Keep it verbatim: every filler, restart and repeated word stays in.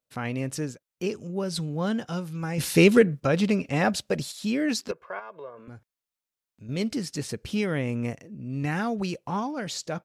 finances. It was one of my favorite budgeting apps, but here's the problem. Mint is disappearing. Now we all are stuck